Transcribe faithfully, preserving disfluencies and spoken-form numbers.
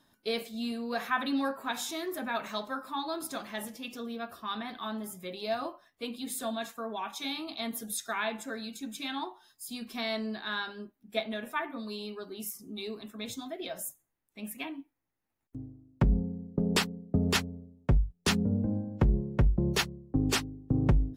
If you have any more questions about helper columns, don't hesitate to leave a comment on this video. Thank you so much for watching, and subscribe to our YouTube channel so you can um, get notified when we release new informational videos. Thanks again.